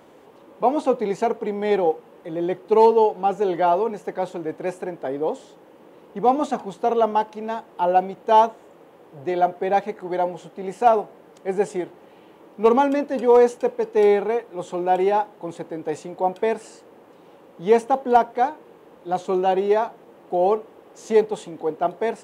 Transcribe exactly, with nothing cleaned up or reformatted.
Vamos a utilizar primero el electrodo más delgado, en este caso el de tres treinta y dos, y vamos a ajustar la máquina a la mitad del amperaje que hubiéramos utilizado. Es decir, normalmente yo este P T R lo soldaría con setenta y cinco amperes y esta placa la soldaría con ciento cincuenta amperes.